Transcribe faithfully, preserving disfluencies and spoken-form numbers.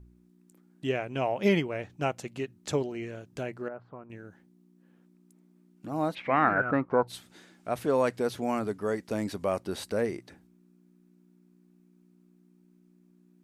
Yeah, no. Anyway, not to get totally uh, digress on your... No, that's fine. Yeah. I think that's... I feel like that's one of the great things about this state.